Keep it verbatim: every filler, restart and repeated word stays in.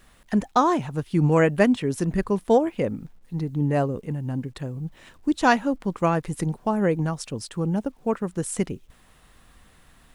"And I have a few more adventures in pickle for him," continued Nello in an undertone, "which I hope will drive his inquiring nostrils to another quarter of the city."